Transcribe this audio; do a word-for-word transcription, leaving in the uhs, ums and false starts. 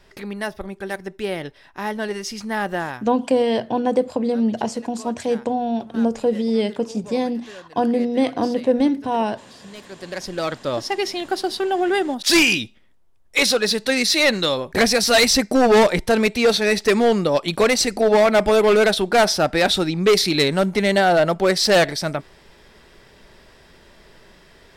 discriminados por mi color de piel. A él no le decís nada. Donc, euh, on a des problèmes à se concentrer dans notre vie quotidienne. On ne, me- on ne peut même pas... Negro tendrás el orto. O sea que sin el coso azul no volvemos. ¡Sí! Eso les estoy diciendo. Gracias a ese cubo están metidos en este mundo. Y con ese cubo van a poder volver a su casa. Pedazo de imbéciles. No entiende nada. No puede ser que Santa...